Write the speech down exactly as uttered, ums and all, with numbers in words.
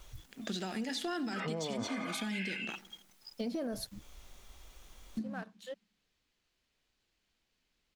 不知道，应该算吧，比浅浅的算一点吧。浅浅的，起码知。